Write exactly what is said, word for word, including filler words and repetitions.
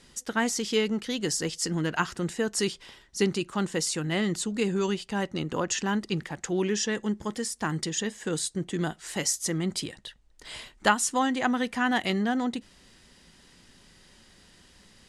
Des Dreißigjährigen Krieges sechzehnhundertachtundvierzig sind die konfessionellen Zugehörigkeiten in Deutschland in katholische und protestantische Fürstentümer fest zementiert. Das wollen die Amerikaner ändern und die